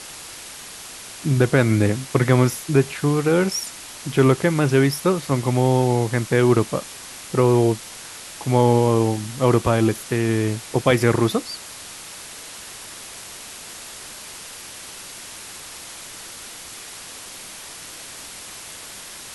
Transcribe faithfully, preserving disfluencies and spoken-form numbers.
Depende, porque digamos, de shooters, yo lo que más he visto son como gente de Europa, pero como Europa del Este o países rusos.